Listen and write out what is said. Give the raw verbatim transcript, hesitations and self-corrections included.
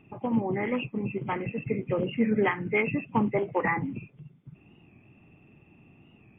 como uno de los principales escritores irlandeses contemporáneos.